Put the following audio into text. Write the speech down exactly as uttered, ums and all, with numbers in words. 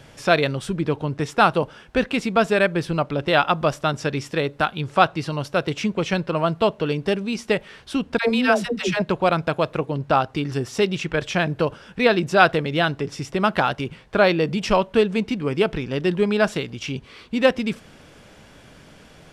Sari hanno subito contestato perché si baserebbe su una platea abbastanza ristretta. Infatti sono state cinquecentonovantotto le interviste su tremilasettecentoquarantaquattro contatti, il sedici per cento realizzate mediante il sistema Cati tra il diciotto e il ventidue di aprile del duemilasedici. I dati di